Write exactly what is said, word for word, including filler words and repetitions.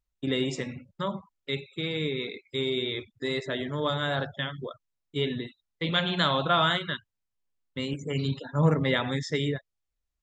y le dicen, no, es que eh, de desayuno van a dar changua. Y él se imagina otra vaina. Me dice, Nicanor, me llamó enseguida.